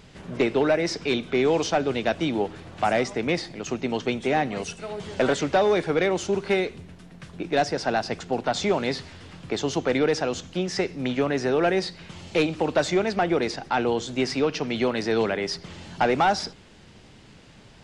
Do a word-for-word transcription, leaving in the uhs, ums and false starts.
de dólares, el peor saldo negativo para este mes en los últimos veinte años. El resultado de febrero surge gracias a las exportaciones, que son superiores a los quince millones de dólares, e importaciones mayores a los dieciocho millones de dólares. Además,